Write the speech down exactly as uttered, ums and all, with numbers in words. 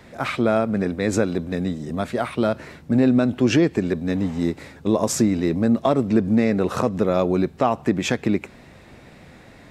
أحلى من الميزة اللبنانية، ما في أحلى من المنتوجات اللبنانية الأصيلة من أرض لبنان الخضراء واللي بتعطي بشكل